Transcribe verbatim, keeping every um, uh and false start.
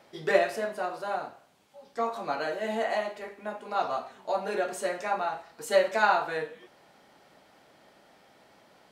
Ibe em xem sao ra có không mà đây he he cái na tu na ba on nơi đã xem ca mà xem ca về